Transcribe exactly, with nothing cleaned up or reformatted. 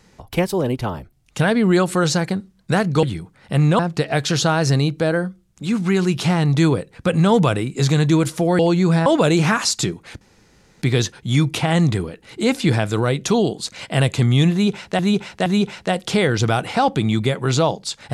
Cancel anytime. Can I be real for a second? That goal you and know have to exercise and eat better. You really can do it, but nobody is going to do it for you. You have. Nobody has to, because you can do it if you have the right tools and a community that that that cares about helping you get results.